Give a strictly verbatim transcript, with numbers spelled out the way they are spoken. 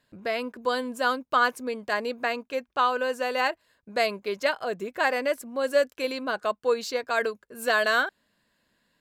Bank बंद जावन पांच मिनटांनी बँकेत पावलों जाल्यार बँकेच्या अधिकाऱ्यानच मजत केली म्हाका पयशे काडूंक, जाणा.